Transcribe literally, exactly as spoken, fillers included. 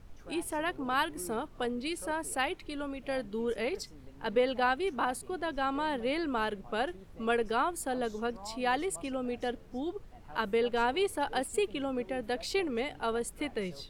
ई सड़क मार्गसँ पणजीसँ साठि किलोमीटर दूर अछि आ बेलगावी वास्को दा गामा रेल मार्ग पर मडगांवसँ लगभग छियालीस किलोमीटर पूब आ बेलगावीसँ अस्सी किलोमीटर दक्षिणमे अवस्थित अछि।